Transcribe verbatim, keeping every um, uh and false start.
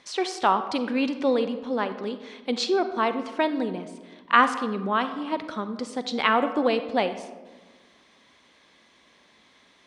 Esther stopped and greeted the lady politely, and she replied with friendliness, asking him why he had come to such an out-of-the-way place.